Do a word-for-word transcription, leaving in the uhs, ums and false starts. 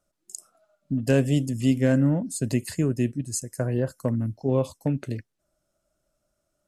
David Vigano se décrit au début de sa carrière comme un coureur complet.